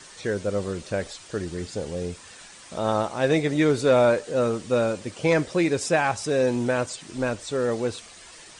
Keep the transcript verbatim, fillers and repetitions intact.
shared that over text pretty recently. Uh, I think of you as uh, uh, the the complete assassin, Mats Matsura Wisp